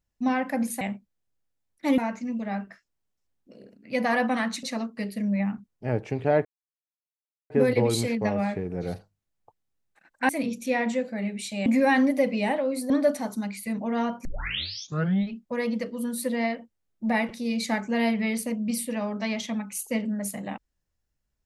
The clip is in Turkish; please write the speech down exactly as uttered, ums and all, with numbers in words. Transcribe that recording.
Marka bir şey. Hani saatini bırak. Ya da araban açık çalıp götürmüyor. Evet, çünkü herkes Böyle bir doymuş şey de bazı var. şeylere. Zaten ihtiyacı yok öyle bir şeye. Güvenli de bir yer. O yüzden onu da tatmak istiyorum. O rahatlık. Oraya gidip uzun süre belki şartlar el verirse bir süre orada yaşamak isterim mesela.